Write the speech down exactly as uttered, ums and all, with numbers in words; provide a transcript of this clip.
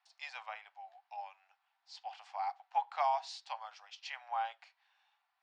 is available on Spotify, Apple Podcasts, Tomo's Race Chinwag,